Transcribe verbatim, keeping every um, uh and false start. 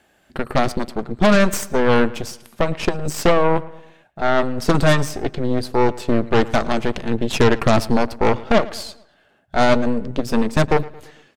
across multiple components. They're just functions, so um, sometimes it can be useful to break that logic and be shared across multiple hooks. Um, and it gives an example.